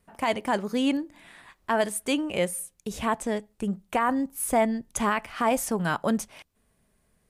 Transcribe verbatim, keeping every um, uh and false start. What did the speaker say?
keine Kalorien. Aber das Ding ist, ich hatte den ganzen Tag Heißhunger und